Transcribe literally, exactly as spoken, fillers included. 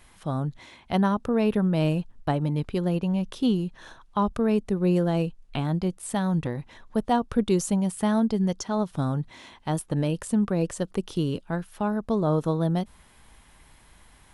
phone, an operator may, by manipulating a key, operate the relay and its sounder without producing a sound in the telephone, as the makes and breaks of the key are far below the limit.